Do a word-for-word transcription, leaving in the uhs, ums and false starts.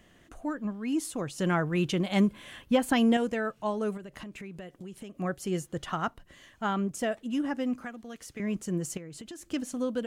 important resource in our region. And yes, I know they're all over the country, but we think MORPSI is the top. Um, so you have incredible experience in this area. So just give us a little bit